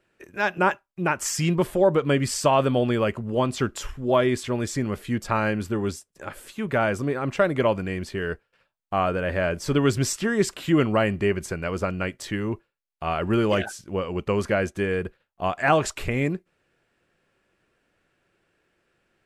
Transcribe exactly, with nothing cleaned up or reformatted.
not not not seen before, but maybe saw them only like once or twice, or only seen them a few times. There was a few guys. Let me. I'm trying to get all the names here uh, that I had. So there was Mysterious Q and Ryan Davidson. That was on night two. Uh, I really liked yeah. what, what those guys did. Uh, Alex Kane.